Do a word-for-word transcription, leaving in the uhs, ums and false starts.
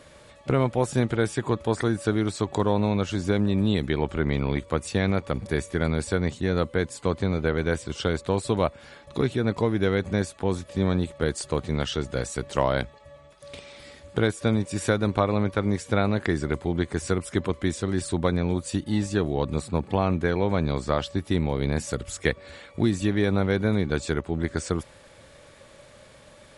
Prema posljednjem preseku, od posljedica virusa korona u našoj zemlji nije bilo preminulih pacijenata. Testirano je sedam hiljada petsto devedeset šest osoba, od kojih je na kovid devetnaest pozitivno njih petsto šezdeset tri. Predstavnici sedam parlamentarnih stranaka iz Republike Srpske potpisali su u Banja Luci izjavu, odnosno plan delovanja o zaštiti imovine Srpske. U izjavi je navedeno i da će Republika Srpska